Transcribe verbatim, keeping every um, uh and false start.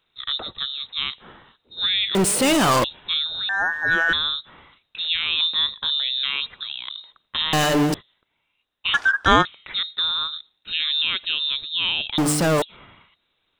And sale. And so